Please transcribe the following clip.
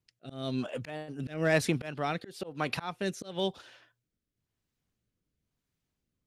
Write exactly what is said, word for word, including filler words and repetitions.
Um, Ben, then we're asking Ben Braunecker. So my confidence level.